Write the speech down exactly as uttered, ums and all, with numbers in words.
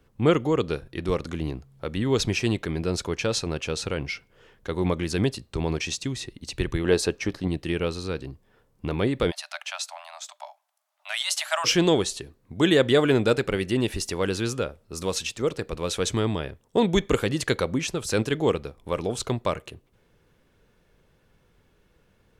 Мэр города, Эдуард Глинин, объявил о смещении комендантского часа на час раньше. Как вы могли заметить, туман участился и теперь появляется чуть ли не три раза за день. На моей памяти так часто он не наступал. Но есть и хорошие новости. Были объявлены даты проведения фестиваля «Звезда» с двадцать четвёртого по двадцать восьмое мая. Он будет проходить, как обычно, в центре города, в Орловском парке.